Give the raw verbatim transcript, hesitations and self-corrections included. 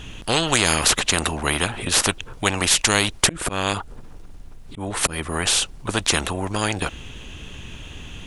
All we ask, gentle reader, is that when we stray too far, you will favour us with a gentle reminder.